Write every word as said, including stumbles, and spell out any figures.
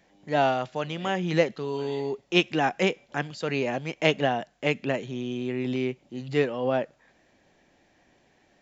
ya for Neymar he like to act lah eh I'm sorry I mean act lah act like he really injured or what